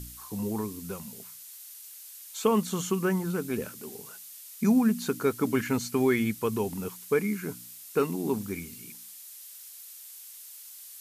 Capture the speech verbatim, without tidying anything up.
хмурых домов. Солнце сюда не заглядывало, и улица, как и большинство ей подобных в Париже, тонула в грязи.